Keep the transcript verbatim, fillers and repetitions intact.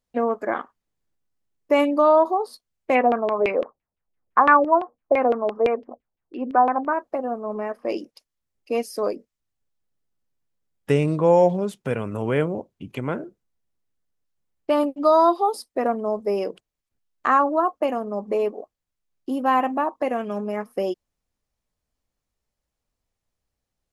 Otra. Tengo ojos, pero no veo. Agua, pero no bebo. Y barba, pero no me afeito. ¿Qué soy? Tengo ojos, pero no veo. ¿Y qué más? Tengo ojos, pero no veo. Agua, pero no bebo. Y barba, pero no me afeito.